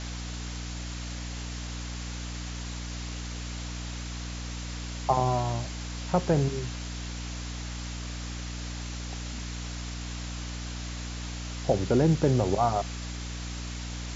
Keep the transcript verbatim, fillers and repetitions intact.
เอ่อถ้าเป็นผมจะเล่นเป็นแบบว่า